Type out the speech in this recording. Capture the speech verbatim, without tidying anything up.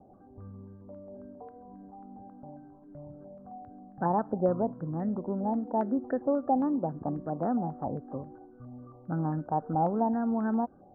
Para pejabat dengan dukungan Kadhi Kesultanan Banten pada masa itu mengangkat Maulana Muhammad